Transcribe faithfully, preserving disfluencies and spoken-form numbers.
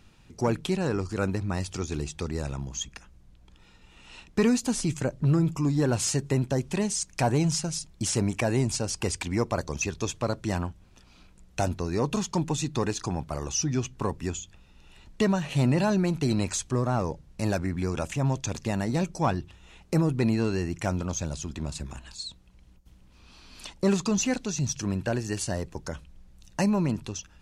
cualquiera de los grandes maestros de la historia de la música. Pero esta cifra no incluye las setenta y tres cadenzas y semicadenzas que escribió para conciertos para piano, tanto de otros compositores como para los suyos propios, tema generalmente inexplorado en la bibliografía mozartiana y al cual hemos venido dedicándonos en las últimas semanas. En los conciertos instrumentales de esa época hay momentos